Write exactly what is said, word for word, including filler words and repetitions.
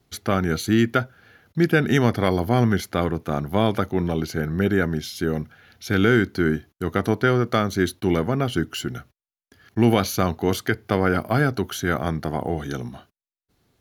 ja siitä, miten Imatralla valmistaudutaan valtakunnalliseen mediamissioon, se löytyi, joka toteutetaan siis tulevana syksynä. Luvassa on koskettava ja ajatuksia antava ohjelma.